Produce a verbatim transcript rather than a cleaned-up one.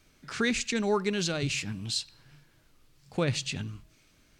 Christian organizations question,